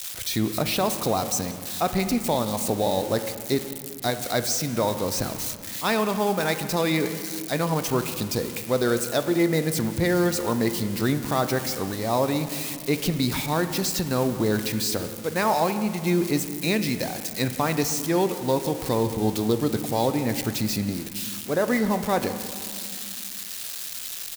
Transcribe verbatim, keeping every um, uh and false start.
to a shelf collapsing, a painting falling off the wall. Like, it, I've, I've seen it all go south. I own a home, and I can tell you, I know how much work it can take. Whether it's everyday maintenance and repairs or making dream projects a reality, it can be hard just to know where to start. But now all you need to do is Angie that and find a skilled local pro who will deliver the quality and expertise you need. Whatever your home project,